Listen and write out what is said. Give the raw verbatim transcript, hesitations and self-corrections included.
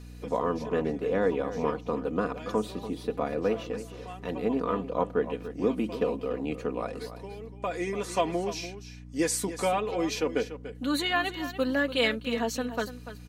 of armed men in the area marked on the map constitutes a violation, and any armed operative will be killed or neutralized. दूसरी जानिब Hezbollah के M P Hasan